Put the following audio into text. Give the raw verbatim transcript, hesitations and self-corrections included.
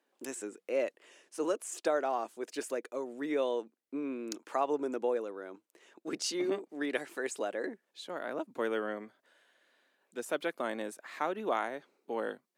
This is it. So let's start off with just like a real mm, problem in the boiler room. Would you mm-hmm. read our first letter? Sure. I love boiler room. The subject line is, how do I, or